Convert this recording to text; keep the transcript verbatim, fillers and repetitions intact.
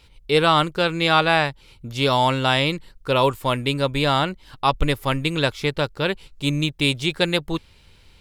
एह् र्‌हान करने आह्‌ला ऐ जे ऑनलाइन क्राउडफंडिंग अभियान अपने फंडिंग लक्षें तक्कर किन्नी तेजी कन्नै पुज्जे ।